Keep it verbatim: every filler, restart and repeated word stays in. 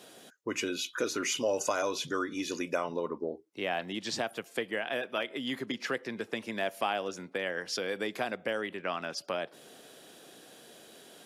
which is because they're small files, very easily downloadable. Yeah, and you just have to figure out, like, you could be tricked into thinking that file isn't there. So they kind of buried it on us, but